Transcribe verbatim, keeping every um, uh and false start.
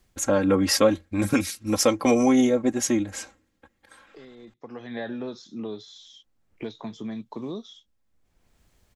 O sea, lo visual, no, no son como muy apetecibles. Eh, por lo general los, los, los consumen crudos.